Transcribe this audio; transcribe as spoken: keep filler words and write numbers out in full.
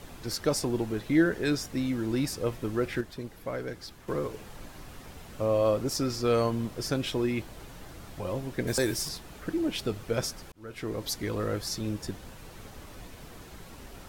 discuss a little bit here is the release of the RetroTink five X Pro. Uh, this is um, essentially, well, what can I say? This is pretty much the best retro upscaler I've seen to